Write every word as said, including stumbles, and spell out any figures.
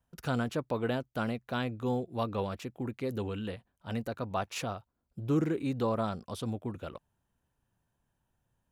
अमजद खानाच्या पगड्यांत ताणें कांय गंव वा गंवाचे कुडके दवरले आनी ताका बादशाह, दुर्र इ दौरान असो मुकूट घालो.